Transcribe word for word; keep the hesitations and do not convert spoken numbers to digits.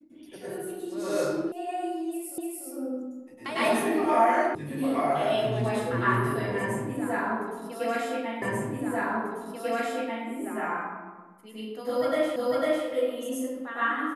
Mano, é isso, isso. Aí eu fui embora, fui embora. É, eu acho que foi mais bizarro, que eu achei mais bizarro, que eu achei mais bizarro. Toda, toda a experiência do parque.